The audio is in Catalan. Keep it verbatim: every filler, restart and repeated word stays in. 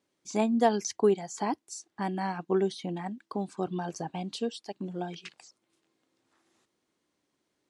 El disseny dels cuirassats anà evolucionant conforme als avenços tecnològics.